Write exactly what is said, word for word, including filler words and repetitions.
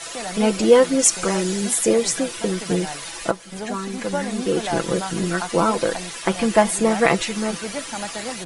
The idea of Miss Brandon seriously thinking of withdrawing from her engagement with Mark Wilder. I confess never entered my